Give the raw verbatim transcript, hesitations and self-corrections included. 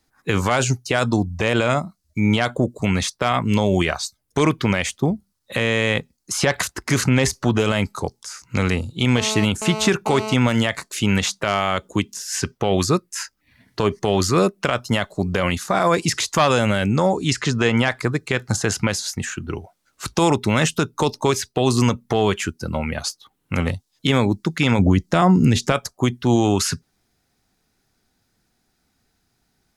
е важно тя да отделя няколко неща много ясно. Първото нещо е всякакъв такъв несподелен код. Нали? Имаш един фичър, който има някакви неща, които се ползват. Той ползва, трати няколко отделни файла, искаш това да е на едно, искаш да е някъде, където не се смесва с нищо друго. Второто нещо е код, който се ползва на повече от едно място. Нали? Има го тук, има го и там. Нещата, които се